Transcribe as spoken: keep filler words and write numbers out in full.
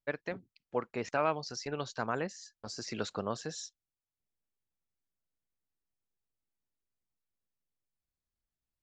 verte porque estábamos haciendo unos tamales, no sé si los conoces.